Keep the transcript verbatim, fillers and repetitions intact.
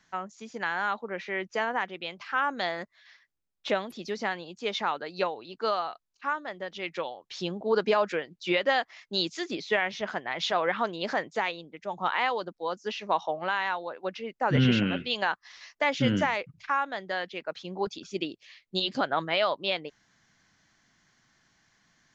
新西兰啊，或者是加拿大这边，他们整体就像你介绍的，有一个他们的这种评估的标准，觉得你自己虽然是很难受，然后你很在意你的状况，哎，我的脖子是否红了呀？我我这到底是什么病啊？嗯、但是在他们的这个评估体系里，你可能没有面临